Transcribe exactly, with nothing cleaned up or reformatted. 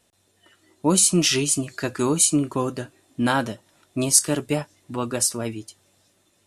Осень жизни, как и осень года, надо, не скорбя, благословить.